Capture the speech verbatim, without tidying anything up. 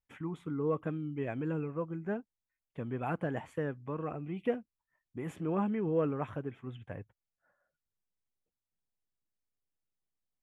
فلوسه اللي هو كان بيعملها للراجل ده كان بيبعتها لحساب بره امريكا باسم وهمي، وهو اللي راح خد الفلوس بتاعتها.